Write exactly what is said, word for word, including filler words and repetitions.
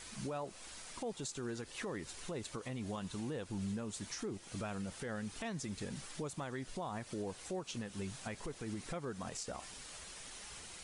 Well, Colchester is a curious place for anyone to live who knows the truth about an affair in Kensington, was my reply, for fortunately I quickly recovered myself.